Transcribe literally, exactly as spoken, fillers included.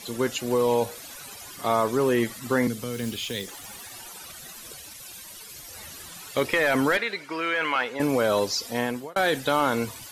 which will uh, really bring the boat into shape. Okay, I'm ready to glue in my inwales, and what I've done